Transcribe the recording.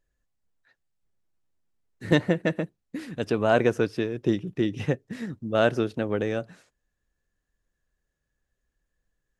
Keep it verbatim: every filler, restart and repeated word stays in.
अच्छा, बाहर का सोचे, ठीक है ठीक है। बाहर सोचना पड़ेगा।